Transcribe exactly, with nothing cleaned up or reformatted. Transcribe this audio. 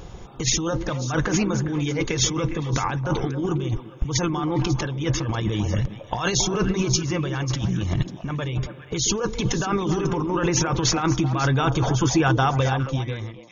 इस सूरत का मरकजी मजमून यह है कि इस सूरत के मुतअद्दिद उमूर में मुसलमानों की तरबियत फरमाई गई है और इस सूरत में ये चीजें बयान की गई हैं। नंबर एक, इस सूरत की इब्तिदा में हुजूर पुरनूर अलैहिस्सलातु वस्सलाम की बारगाह के खुसूसी आदाब बयान किए गए हैं।